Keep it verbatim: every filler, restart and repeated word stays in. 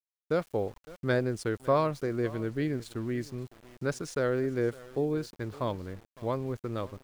Therefore, men, in so far as they live in obedience to reason, necessarily live always in harmony, one with another.